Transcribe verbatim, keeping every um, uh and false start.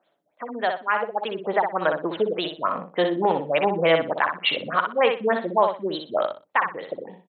他们的发家地是在他们读书的地方，就是慕尼黑，慕尼黑的感觉。然后因为那时候是一个大学生，